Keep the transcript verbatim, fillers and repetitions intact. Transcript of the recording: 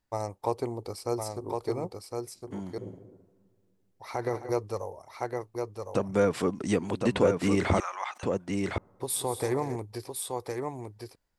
مع قاتل مع متسلسل قاتل وكده، متسلسل مم. وكده، وحاجة بجد روعة، حاجة بجد روعة. طب ف... يا مدته طب قد ف... ايه يا الحلقة الواحدة؟ مدته قد ايه الحلقة؟ بص هو تقريبا مدته بص هو تقريبا مدته